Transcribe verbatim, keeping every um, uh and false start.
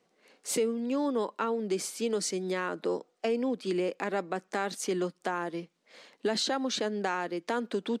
Se ognuno ha un destino segnato, è inutile arrabattarsi e lottare. Lasciamoci andare, tanto tutto